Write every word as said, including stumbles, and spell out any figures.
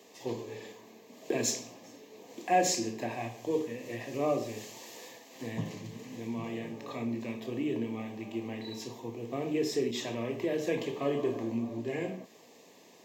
خب بس اصل تحقق احراز نمایند کاندیداتوری نمایندگی مجلس خبرگان یه سری شرایطی هستن که کاری به بومی بودن